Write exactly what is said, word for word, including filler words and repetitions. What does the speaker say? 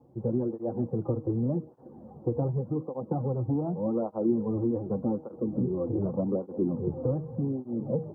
Editorial de Viajes El Corte Inglés. ¿Qué tal, Jesús? ¿Cómo estás? Buenos días. Hola, Javier. Buenos días. Encantado de estar contigo aquí en la Rambla de Tino. Esto es